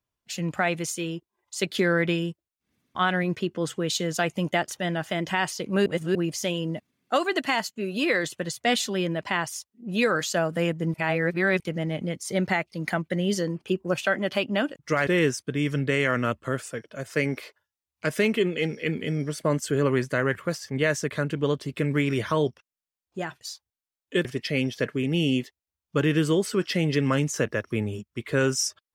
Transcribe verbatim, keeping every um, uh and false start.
privacy, security, honoring people's wishes. I think that's been a fantastic move we've seen over the past few years, but especially in the past year or so, they have been very active in it, and it's impacting companies, and people are starting to take notice. Right, it is, but even they are not perfect. I think I think in, in, in, in response to Hillary's direct question, yes, accountability can really help. Yes. It's the change that we need, but it is also a change in mindset that we need, because